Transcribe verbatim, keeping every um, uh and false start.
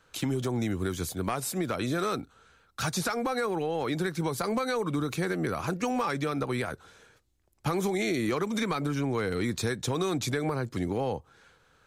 김효정 님이 보내주셨습니다. 맞습니다. 이제는 같이 쌍방향으로, 인터랙티브하고 쌍방향으로 노력해야 됩니다. 한쪽만 아이디어 한다고 이게, 방송이 여러분들이 만들어주는 거예요. 이게 제, 저는 진행만 할 뿐이고,